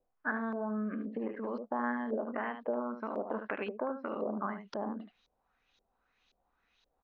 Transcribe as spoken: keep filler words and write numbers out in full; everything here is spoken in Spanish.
Am, si les gustan los gatos o otros perritos o no están.